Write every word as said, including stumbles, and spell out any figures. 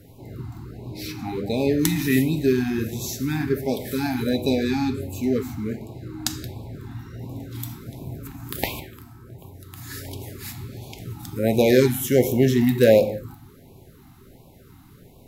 Ben oui, j'ai mis de, du ciment réfractaire à l'intérieur du tuyau à fumer. À l'intérieur du tuyau à fumer, j'ai mis de la